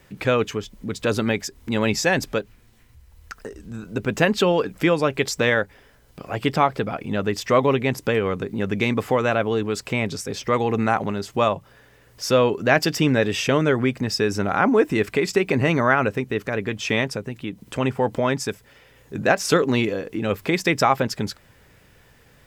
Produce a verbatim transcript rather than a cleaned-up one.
coach, which which doesn't make you know any sense. But the potential, it feels like it's there. But like you talked about, you know, they struggled against Baylor. The, you know, the game before that, I believe, was Kansas. They struggled in that one as well. So that's a team that has shown their weaknesses. And I'm with you. If K-State can hang around, I think they've got a good chance. I think you, twenty-four points. If that's certainly, uh, you know, if K-State's offense can.